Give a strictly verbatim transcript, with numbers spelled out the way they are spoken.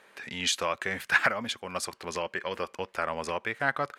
install könyvtáram, és akkor onnan szoktam az alp, ott, ott tárom az alpékákat,